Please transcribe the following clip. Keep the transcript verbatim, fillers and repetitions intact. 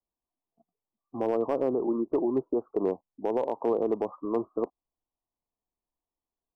Малайга әле унике-унөч яшь кенә, бала акылы әле башыннан чыгып